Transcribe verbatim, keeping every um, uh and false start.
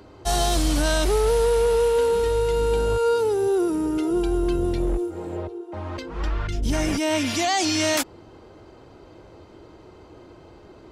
Yeah, yeah, yeah, yeah.